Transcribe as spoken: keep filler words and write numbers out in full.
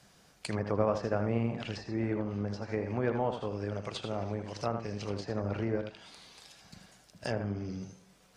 que me tocaba hacer a mí, recibí un mensaje muy hermoso de una persona muy importante dentro del seno de River, um,